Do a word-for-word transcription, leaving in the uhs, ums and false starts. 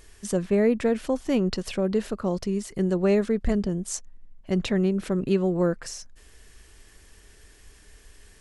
It is a very dreadful thing to throw difficulties in the way of repentance and turning from evil works.